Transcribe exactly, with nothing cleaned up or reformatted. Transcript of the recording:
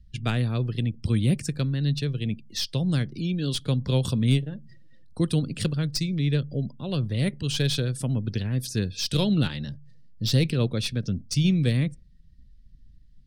bijhoud, waarin ik projecten kan managen, waarin ik standaard e-mails kan programmeren. Kortom, ik gebruik Teamleader om alle werkprocessen van mijn bedrijf te stroomlijnen. En zeker ook als je met een team werkt.